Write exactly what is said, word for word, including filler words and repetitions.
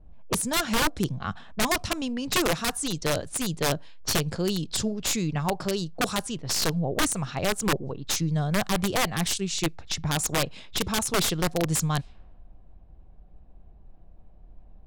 It's not helping 啊，然后他明明就有他自己的自己的钱可以出去，然后可以过他自己的生活，为什么还要这么委屈呢？那 at the end, actually she she passed away. She passed away. She left all this money.